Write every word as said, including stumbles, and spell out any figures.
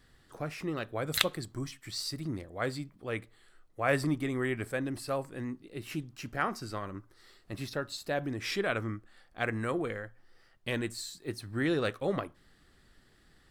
questioning, like, why the fuck is Booster just sitting there? Why is he, like, why isn't he getting ready to defend himself? And she she pounces on him, and she starts stabbing the shit out of him out of nowhere. And it's it's really like, oh my,